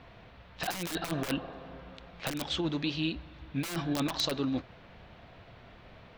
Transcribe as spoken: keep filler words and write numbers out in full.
فأما الأول فالمقصود به ما هو مقصد المبتدأ